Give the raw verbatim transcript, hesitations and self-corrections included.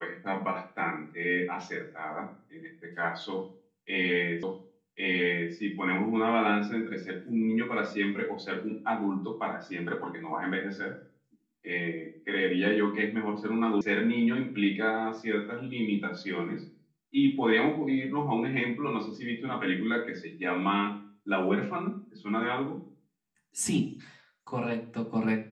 está bastante acertada. En este caso, eh, eh, si ponemos una balanza entre ser un niño para siempre o ser un adulto para siempre, porque no vas a envejecer, eh, creería yo que es mejor ser un adulto. Ser niño implica ciertas limitaciones y podríamos irnos a un ejemplo. No sé si viste una película que se llama La huérfana, ¿te suena de algo? Sí, correcto, correcto.